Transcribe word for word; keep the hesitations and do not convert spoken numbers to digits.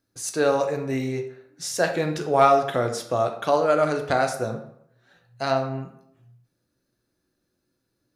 Still in the second wild card spot. Colorado has passed them. Um,